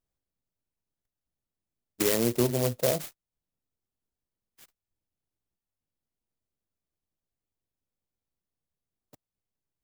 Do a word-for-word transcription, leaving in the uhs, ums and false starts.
Bien, ¿y tú cómo estás?